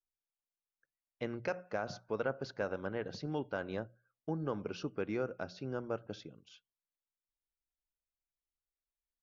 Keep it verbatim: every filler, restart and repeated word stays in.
En cap cas podrà pescar de manera simultània un nombre superior a cinc embarcacions.